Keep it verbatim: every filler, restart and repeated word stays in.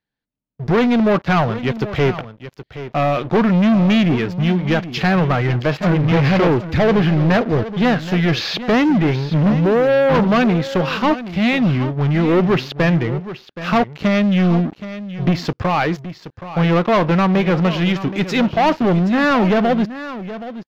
Bring in more talent. You have to pay them. You have to pay them. Uh, go to new medias. New. You have channel now. You're investing in new shows. Television network. Yeah. So you're spending more money. So how can you, when you're overspending, how can you be surprised when you're like, oh, they're not making as much as they used to? It's impossible now. You have all this.